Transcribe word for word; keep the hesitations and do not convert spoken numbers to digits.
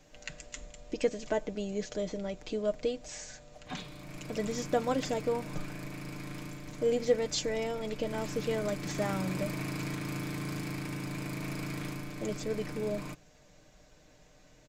because it's about to be useless in like two updates. And then this is the motorcycle. It leaves a red trail, and you can also hear like the sound, and it's really cool.